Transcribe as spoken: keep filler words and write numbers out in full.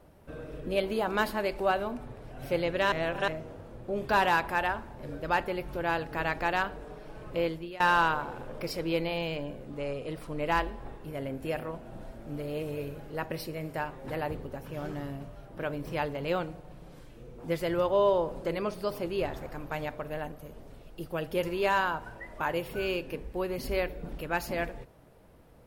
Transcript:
Ni el día más adecuado celebrar un cara a cara, el debate electoral cara a cara, el día que se viene del funeral y del entierro de la presidenta de la Diputación eh, Provincial de León. Desde luego tenemos doce días de campaña por delante y cualquier día parece que puede ser, que va a ser